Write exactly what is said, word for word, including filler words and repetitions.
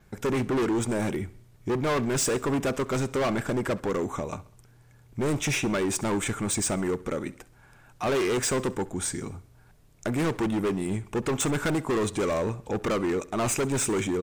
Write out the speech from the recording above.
na kterých byly různé hry. Jednoho dne se Ekovi tato kazetová mechanika porouchala. Nejen Češi mají snahu všechno si sami opravit, ale i Ek se o to pokusil. A k jeho podivení, po tom co mechaniku rozdělal, opravil a následně složil,